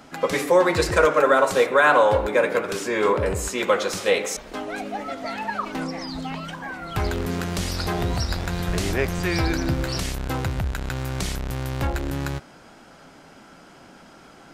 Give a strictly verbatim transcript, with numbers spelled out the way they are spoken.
But before we just cut open a rattlesnake rattle, we gotta go to the zoo and see a bunch of snakes. Phoenix Zoo.